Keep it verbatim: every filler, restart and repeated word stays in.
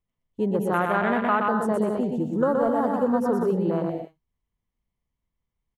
இந்த சாதாரண காட்டன் சேலைக்கு இவ்ளோ விலை அதிகமா சொல்றீங்களே?